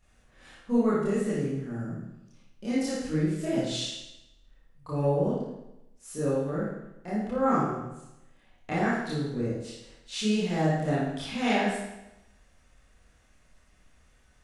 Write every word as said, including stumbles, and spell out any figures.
who were visiting her, into three fish, gold, silver, and bronze, after which she had them cast